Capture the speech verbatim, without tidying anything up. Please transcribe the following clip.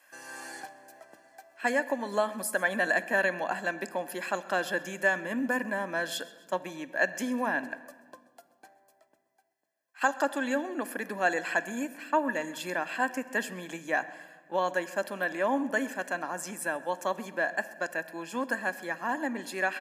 حياكم الله مستمعينا الأكارم، وأهلا بكم في حلقة جديدة من برنامج طبيب الديوان. حلقة اليوم نفردها للحديث حول الجراحات التجميلية، وضيفتنا اليوم ضيفة عزيزة وطبيبة أثبتت وجودها في عالم الجراحة